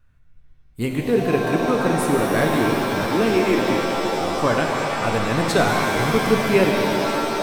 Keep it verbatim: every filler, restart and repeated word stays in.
என்கிட்ட இருக்கிற crypto கரன்சியோட value நல்லா ஏறி இருக்கு. அப்பாடா, அதை நினைச்சா ரொம்ப திருப்தியா இருக்கு.